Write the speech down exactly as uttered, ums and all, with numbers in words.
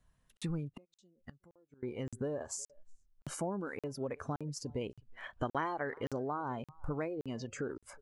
between fiction and forgery is this. The former is what it claims to be. The latter is a lie parading as a truth.